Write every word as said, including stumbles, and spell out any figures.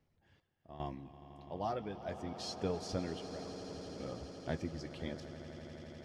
Um, a lot of it, I think, still centers around, uh, I think he's a cancer.